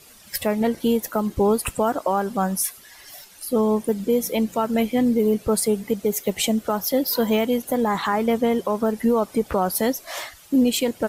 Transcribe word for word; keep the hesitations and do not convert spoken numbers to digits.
external key is composed for all ones. So with this information we will proceed the description process. So here is the high level overview of the process. Initial